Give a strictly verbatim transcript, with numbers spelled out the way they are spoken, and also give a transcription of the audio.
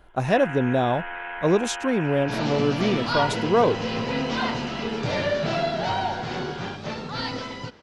Ahead of them now, a little stream ran from a ravine across the road.